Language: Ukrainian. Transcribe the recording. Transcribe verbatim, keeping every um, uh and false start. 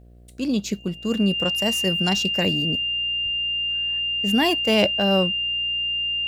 суспільні чи культурні процеси в нашій країні. Знаєте,